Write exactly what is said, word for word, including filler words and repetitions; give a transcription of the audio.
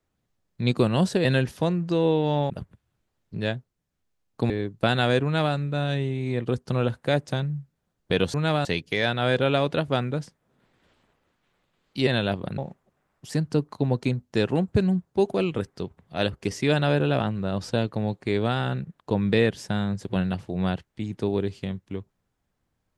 Ni conoce, en el fondo, ya, como que van a ver una banda y el resto no las cachan, pero son una banda, se quedan a ver a las otras bandas y en a las bandas. Siento como que interrumpen un poco al resto, a los que sí van a ver a la banda, o sea, como que van, conversan, se ponen a fumar pito, por ejemplo.